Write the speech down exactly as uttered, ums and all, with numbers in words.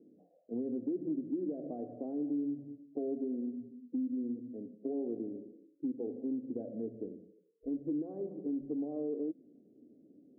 And we have a vision to do that by finding, folding, feeding, and forwarding people into that mission. And tonight and tomorrow and